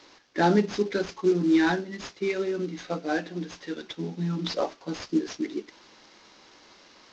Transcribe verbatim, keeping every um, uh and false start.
Damit zog das Kolonialministerium die Verwaltung des Territoriums auf Kosten des Militärs.